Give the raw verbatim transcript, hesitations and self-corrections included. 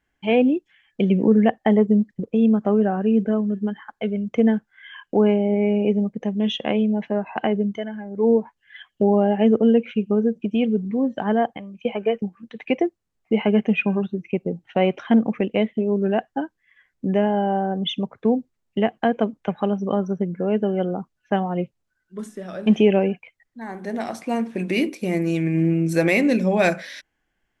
هالي اللي بيقولوا لا لازم نكتب قايمة طويلة عريضة ونضمن حق بنتنا، وإذا ما كتبناش قايمة فحق بنتنا هيروح. وعايزة أقول لك في جوازات كتير بتبوظ على إن في حاجات المفروض تتكتب، في حاجات مش المفروض تتكتب، فيتخانقوا في الآخر يقولوا لأ ده مش مكتوب. لأ طب طب خلاص بقى ظبط الجوازة ويلا سلام عليكم. بصي هقول انتي لك، ايه رأيك؟ احنا عندنا اصلا في البيت يعني من زمان اللي هو